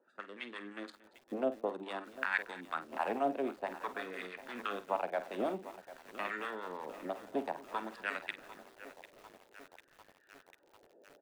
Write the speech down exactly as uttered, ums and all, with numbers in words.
hasta el domingo el lunes nos podrían acompañar. En una entrevista en cope punto es barra Castellón, Pablo nos explica cómo será la situación.